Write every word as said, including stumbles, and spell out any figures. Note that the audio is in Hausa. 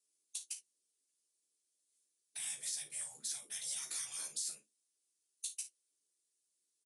ɗaya bisa biyu sau ɗari ya kama hamsin.